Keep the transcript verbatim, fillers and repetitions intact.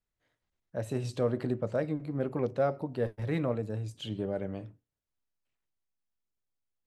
ऐसे हिस्टोरिकली पता है, क्योंकि मेरे को लगता है आपको गहरी नॉलेज है हिस्ट्री के बारे में।